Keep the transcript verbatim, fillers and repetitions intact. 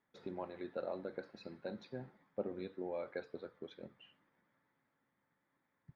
Testimoni literal d'aquesta sentència per unir-lo a aquestes actuacions.